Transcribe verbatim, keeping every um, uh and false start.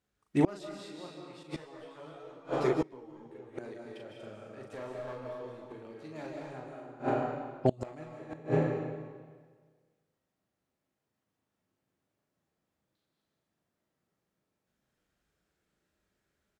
Igual si, si vos quisieras este curso, creo que hay que escuchar este audio mejor, pero tiene algún fundamento.